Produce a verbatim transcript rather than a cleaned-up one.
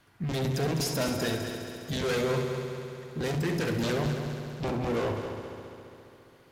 Meditó un instante y luego, lenta y tardío, murmuró: